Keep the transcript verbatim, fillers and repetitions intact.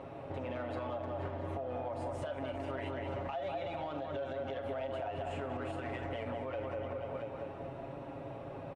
in Arizona for seventy-three. I think anyone that doesn't get a franchise, I'm sure wish they would have.